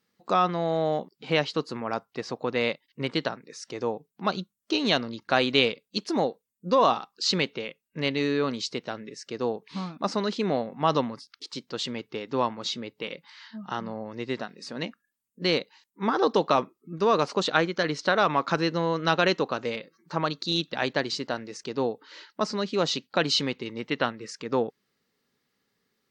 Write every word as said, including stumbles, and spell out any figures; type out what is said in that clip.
僕はあの部屋一つもらってそこで寝てたんですけど、まあ一軒家のにかいでいつもドア閉めて寝るようにしてたんですけど、はい、まあその日も窓もきちっと閉めてドアも閉めて、うん、あの寝てたんですよね。で、窓とかドアが少し開いてたりしたら、まあ風の流れとかでたまにキーって開いたりしてたんですけど、まあその日はしっかり閉めて寝てたんですけど、